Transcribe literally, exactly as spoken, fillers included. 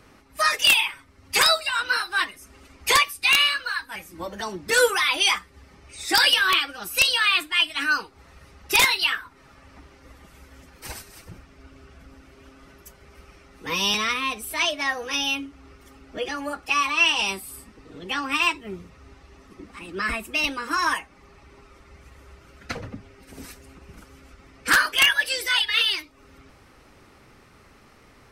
Fuck yeah! Told y'all motherfuckers! Touchdown motherfuckers! What we gonna do right here? Show y'all how we gonna send your ass back to the home. Telling y'all. Man, I had to say though, man, we gonna whoop that ass. It's gonna happen. It's been in my heart. I don't care what you say, man.